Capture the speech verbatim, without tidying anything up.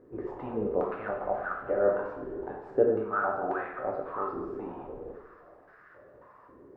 a steaming volcano off Erebus that's seventy miles away across a frozen sea.